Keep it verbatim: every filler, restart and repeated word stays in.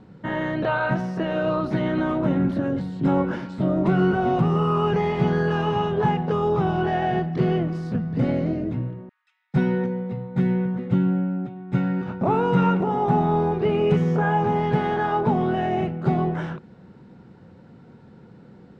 And ourselves in the winter snow, so alone in love, like the world had disappeared. Oh, I won't be silent and I won't let go.